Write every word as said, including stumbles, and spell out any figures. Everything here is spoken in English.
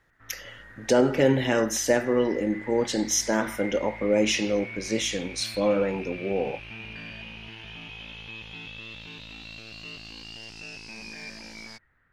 Duncan held several important staff and operational positions following the war.